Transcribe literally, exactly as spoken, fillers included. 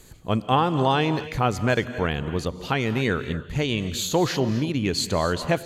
An online cosmetic brand was a pioneer in paying social media stars hefty